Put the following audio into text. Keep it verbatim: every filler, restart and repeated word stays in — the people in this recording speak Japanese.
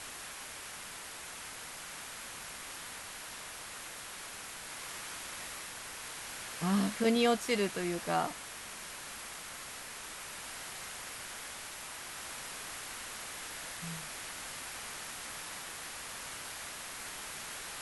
ああ、腑に落ちるというか。